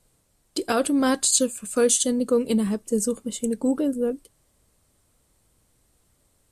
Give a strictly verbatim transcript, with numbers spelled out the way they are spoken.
Die automatische Vervollständigung innerhalb der Suchmaschine Google sorgt